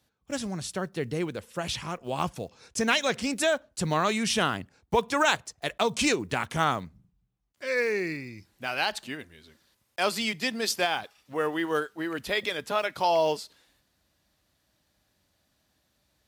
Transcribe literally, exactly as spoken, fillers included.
Who doesn't want to start their day with a fresh, hot waffle? Tonight, La Quinta, tomorrow you shine. Book direct at L Q dot com. Hey. Now that's Cuban music. L Z, you did miss that, where we were we were taking a ton of calls.